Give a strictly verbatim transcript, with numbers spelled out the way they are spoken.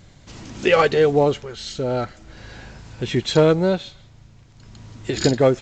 the idea was was uh, as you turn this, it's going to go